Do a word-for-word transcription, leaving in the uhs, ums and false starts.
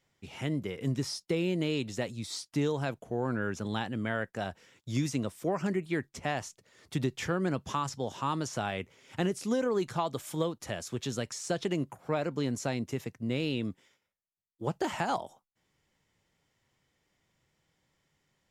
comprehend it in this day and age that you still have coroners in Latin America using a four hundred year test to determine a possible homicide. And it's literally called the float test, which is like such an incredibly unscientific name. What the hell?